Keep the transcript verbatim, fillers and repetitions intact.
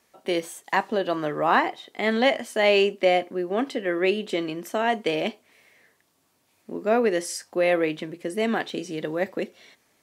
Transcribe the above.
this applet on the right, and let's say that we wanted a region inside there. We'll go with a square region because they're much easier to work with.